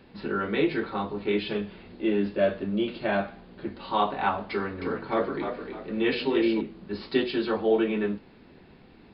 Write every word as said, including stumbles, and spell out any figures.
Consider a major complication is that the kneecap could pop out during the recovery. Initially, the stitches are holding it in